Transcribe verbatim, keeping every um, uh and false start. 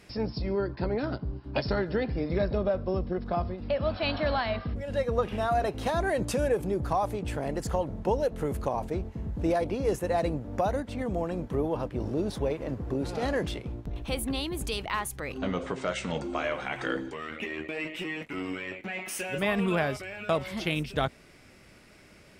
since you were coming on. I started drinking. You guys know about Bulletproof coffee? It will change your life. We're going to take a look now at a counterintuitive new coffee trend. It's called Bulletproof coffee. The idea is that adding butter to your morning brew will help you lose weight and boost energy. His name is Dave Asprey. I'm a professional biohacker. The man who has helped change Doctor